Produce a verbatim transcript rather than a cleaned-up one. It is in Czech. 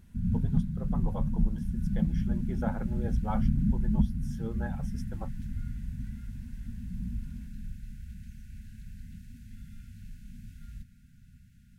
Povinnost propagovat komunistické myšlenky zahrnuje zvláštní povinnost silné a systematické